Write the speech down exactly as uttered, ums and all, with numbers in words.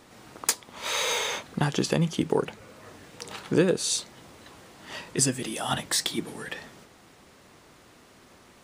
Not just any keyboard. This is a Videonics keyboard.